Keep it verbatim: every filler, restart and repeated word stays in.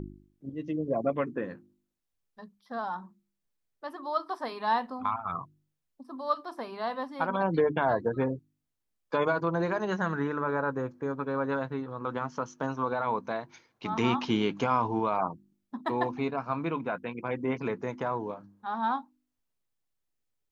ये चीजें ज्यादा पढ़ते हैं। अच्छा, वैसे बोल तो सही रहा है तू। हाँ। वैसे बोल तो सही रहा है, वैसे एक अरे बार मैंने देखा देखा है, जैसे कई बार तूने देखा नहीं, जैसे हम रील वगैरह देखते हो तो कई बार जब ऐसे ही मतलब जहाँ सस्पेंस वगैरह होता है कि हाँ हाँ। देखिए क्या हुआ, तो फिर हम भी रुक जाते हैं कि भाई देख लेते हैं क्या हुआ। हाँ हाँ।